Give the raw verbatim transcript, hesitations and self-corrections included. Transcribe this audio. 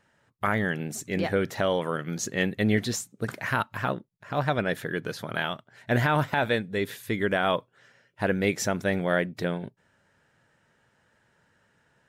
irons in yeah. hotel rooms, and and you're just like, how how how haven't I figured this one out? And how haven't they figured out how to make something where I don't